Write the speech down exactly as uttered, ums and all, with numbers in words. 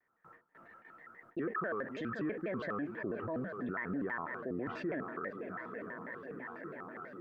也可直接变成普通蓝牙无线耳。